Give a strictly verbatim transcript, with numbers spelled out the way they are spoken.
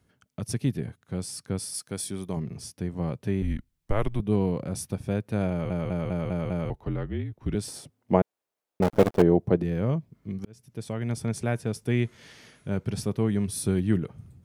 atsakyti, kas, kas, kas jūs domins. Tai va, tai perduodu estafetę kolegai, kuris man vieną kartą jau padėjo vesti tiesioginės transliacijas, tai pristatau jums Julių.